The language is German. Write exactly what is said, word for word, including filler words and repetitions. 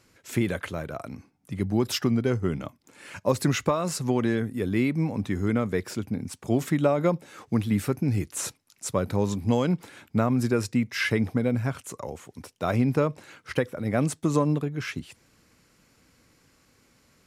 Federkleider an. Die Geburtsstunde der Höhner. Aus dem Spaß wurde ihr Leben und die Höhner wechselten ins Profilager und lieferten Hits. zweitausendneun nahmen sie das Lied »Schenk mir dein Herz« auf und dahinter steckt eine ganz besondere Geschichte.